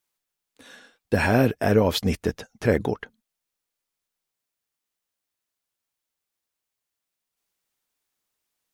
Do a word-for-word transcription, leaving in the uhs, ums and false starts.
Det här är avsnittet Trädgård.